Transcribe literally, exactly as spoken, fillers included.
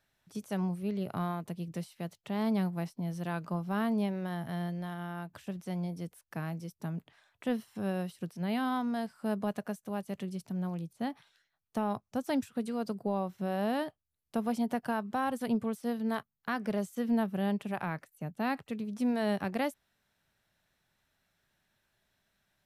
Rodzice mówili o takich doświadczeniach właśnie z reagowaniem e, na krzywdzenie dziecka gdzieś tam, czy w, wśród znajomych była taka sytuacja, czy gdzieś tam na ulicy, to to, co im przychodziło do głowy, to właśnie taka bardzo impulsywna, agresywna wręcz reakcja, tak? Czyli widzimy agresję,